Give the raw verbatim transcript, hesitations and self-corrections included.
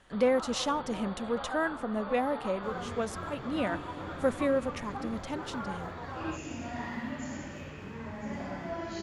dare to shout to him to return from the barricade, which was quite near, for fear of attracting attention to him.